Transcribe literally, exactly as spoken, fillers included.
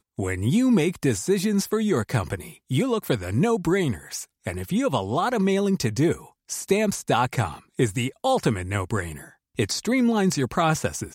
When you make decisions for your company, you look for the no-brainers. And if you have a lot of mailing to do, Stamps dot com is the ultimate no-brainer. It streamlines your processes